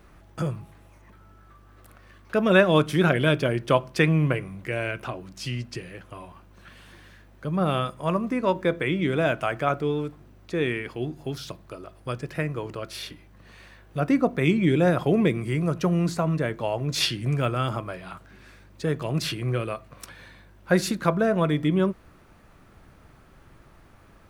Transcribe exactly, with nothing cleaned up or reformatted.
今日咧，我主題咧就係、是、作精明嘅投資者哦。咁啊，我諗呢個嘅比喻咧，大家都即係好好熟噶啦，或者聽過好多次。嗱，呢個比喻咧，好明顯個中心就係講錢噶啦，係咪啊？即係講錢噶啦，係涉及咧我哋點樣